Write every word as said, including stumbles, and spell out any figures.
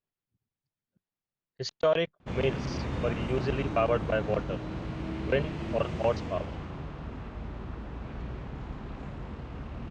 Historic mills were usually powered by water, wind or horsepower.